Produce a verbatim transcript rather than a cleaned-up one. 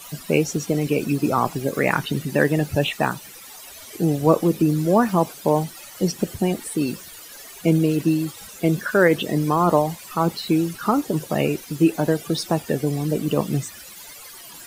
The face is going to get you the opposite reaction because they're going to push back. What would be more helpful is to plant seeds and maybe encourage and model how to contemplate the other perspective, the one that you don't miss